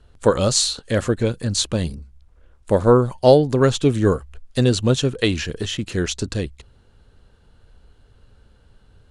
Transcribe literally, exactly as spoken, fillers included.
For us, Africa and Spain. For her, all the rest of Europe, and as much of Asia as she cares to take.